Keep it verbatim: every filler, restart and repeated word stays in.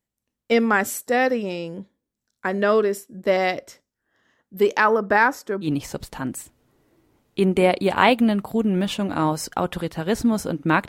In my studying, I noticed that the alabaster wenig Substanz. In der ihr eigenen kruden Mischung aus Autoritarismus und Markt